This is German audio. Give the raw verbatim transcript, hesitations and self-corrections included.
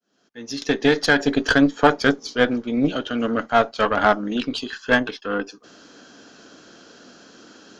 Wenn sich der derzeitige Trend fortsetzt, werden wir nie autonome Fahrzeuge haben, lediglich ferngesteuerte.